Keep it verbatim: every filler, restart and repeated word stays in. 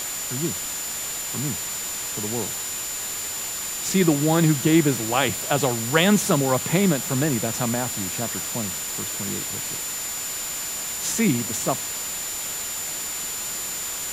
For you, for me, for the world. See the one who gave his life as a ransom or a payment for many. That's how Matthew chapter twenty, verse twenty-eight puts it. See the suffering.